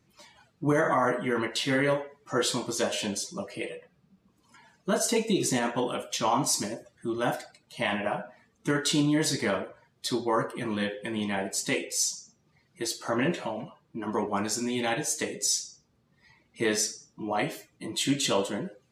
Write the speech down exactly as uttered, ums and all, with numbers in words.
Where are your material personal possessions located? Let's take the example of John Smith, who left Canada thirteen years ago to work and live in the United States. His permanent home, number one, is in the United States. His wife and two children